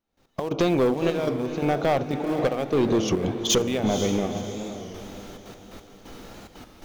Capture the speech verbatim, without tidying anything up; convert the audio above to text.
Aurten webgunera dozenaka artikulu kargatu dituzue, zorionak Ainhoa.